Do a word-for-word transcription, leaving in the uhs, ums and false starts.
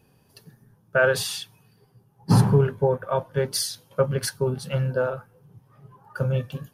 Parish School Port operates public schools in the community.